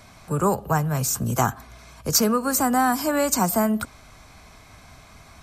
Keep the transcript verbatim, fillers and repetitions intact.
으로 완화했습니다. 재무부 산하 해외 자산